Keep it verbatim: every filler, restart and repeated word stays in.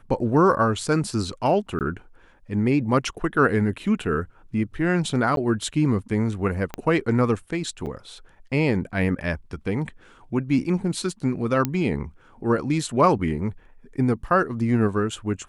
But were our senses altered and made much quicker and acuter, the appearance and outward scheme of things would have quite another face to us, and, I am apt to think, would be inconsistent with our being, or at least well-being, in the part of the universe which